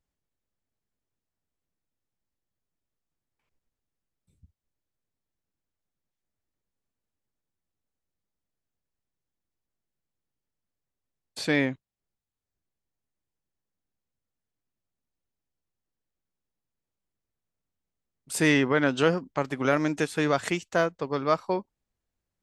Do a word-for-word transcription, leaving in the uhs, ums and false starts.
Sí, sí, bueno, yo particularmente soy bajista, toco el bajo